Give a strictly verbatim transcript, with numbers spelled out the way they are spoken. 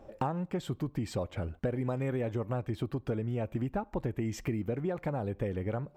anche su tutti i social. Per rimanere aggiornati su tutte le mie attività potete iscrivervi al canale Telegram